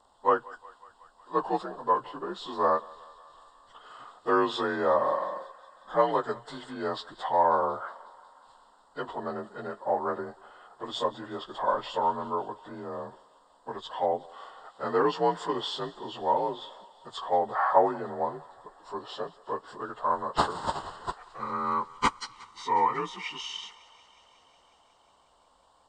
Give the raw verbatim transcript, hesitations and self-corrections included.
Like, the cool thing about Cubase is that there's a, uh, kind of like a D V S guitar implemented in it already, but it's not D V S guitar. I just don't remember what the, uh, what it's called. And there's one for the synth as well. It's called Hallian one for the synth, but for the guitar I'm not sure. Uh, so anyways, it's just